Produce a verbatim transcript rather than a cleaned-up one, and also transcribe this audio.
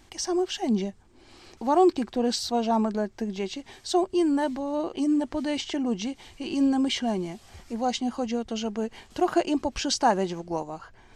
takie same wszędzie. Warunki, które stwarzamy dla tych dzieci, są inne, bo inne podejście ludzi i inne myślenie. I właśnie chodzi o to, żeby trochę im poprzestawiać w głowach.